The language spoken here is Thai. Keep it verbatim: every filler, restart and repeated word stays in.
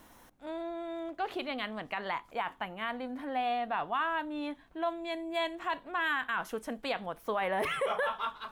อืมก็คิดอย่างนั้นเหมือนกันแหละอยากแต่งงานริมทะเลแบบว่ามีลมเย็นๆพัดมาอ้าวชุดฉันเปียกหมดซวยเลย